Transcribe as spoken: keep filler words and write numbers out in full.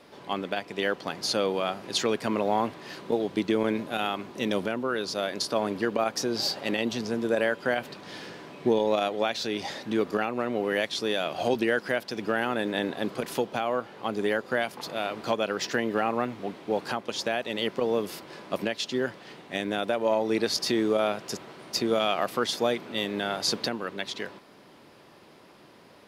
on the back of the airplane. So uh, it's really coming along. What we'll be doing um, in November is uh, installing gearboxes and engines into that aircraft. We'll, uh, we'll actually do a ground run where we actually uh, hold the aircraft to the ground and, and, and put full power onto the aircraft. Uh, we call that a restrained ground run. We'll, we'll accomplish that in April of, of next year, and uh, that will all lead us to, uh, to, to uh, our first flight in uh, September of next year.